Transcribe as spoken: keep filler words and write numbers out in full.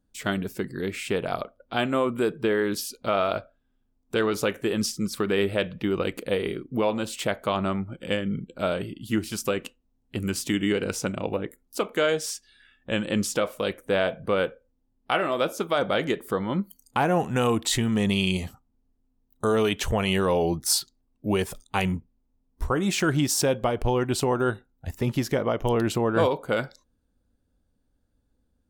trying to figure his shit out. I know that there's uh there was like the instance where they had to do like a wellness check on him, and uh he was just like in the studio at S N L like, what's up guys, and and stuff like that. But I don't know, that's the vibe I get from him. I don't know too many early twenty year olds with, I'm pretty sure he's said bipolar disorder. I think he's got bipolar disorder. Oh, okay.